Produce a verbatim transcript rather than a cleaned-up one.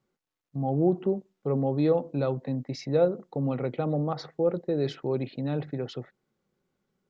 Mobutu promovió la autenticidad como el reclamo más fuerte de su original filosofía.